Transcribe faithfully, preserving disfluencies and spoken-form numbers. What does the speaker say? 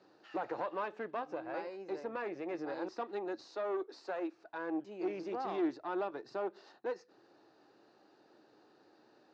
Like a hot knife through butter, amazing. Hey? It's amazing, isn't amazing. it? And something that's so safe and easy well. to use. I love it. So let's...